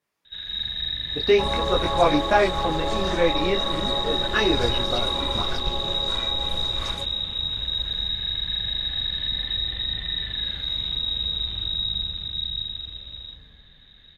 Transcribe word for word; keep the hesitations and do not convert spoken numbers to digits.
Ik denk dat de kwaliteit van de ingrediënten het eindresultaat maakt.